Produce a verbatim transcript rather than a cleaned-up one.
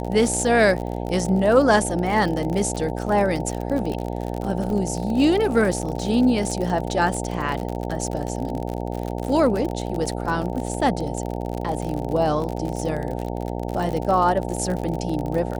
This, sir, is no less a man than Mister Clarence Hervey, of whose universal genius you have just had a specimen, for which he was crowned with sedges, as he well deserved, by the god of the Serpentine River.